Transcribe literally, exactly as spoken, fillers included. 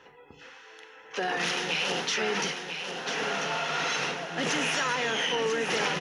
Burning hatred, a desire for revenge.